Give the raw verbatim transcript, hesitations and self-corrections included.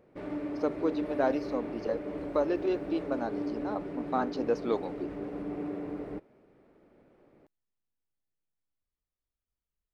सबको जिम्मेदारी सौंप दी जाए। तो पहले तो एक टीम बना लीजिए ना, पाँच छः दस लोगों की।